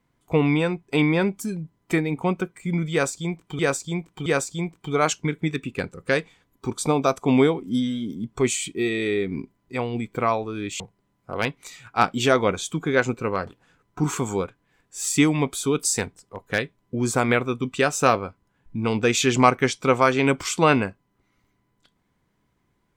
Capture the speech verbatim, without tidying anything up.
com mente, em mente, tendo em conta que no dia seguinte, no dia seguinte, no dia seguinte poderás comer comida picante, ok? Porque senão dá-te como eu e, e depois é, é um literal... Está bem? Ah, e já agora, se tu cagares no trabalho, por favor, ser uma pessoa decente, ok? Usa a merda do piaçaba. Não deixes marcas de travagem na porcelana.